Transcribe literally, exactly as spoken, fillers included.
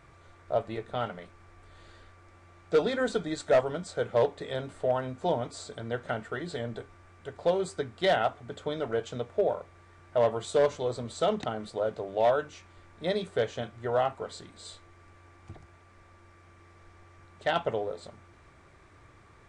of the economy. The leaders of these governments had hoped to end foreign influence in their countries and to, to close the gap between the rich and the poor. However, socialism sometimes led to large, inefficient bureaucracies. Capitalism.